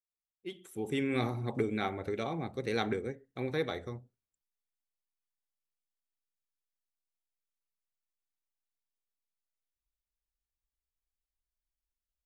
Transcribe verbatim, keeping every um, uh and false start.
ít bộ phim ờ, học đường nào mà từ đó mà có thể làm được ấy, ông có thấy vậy không?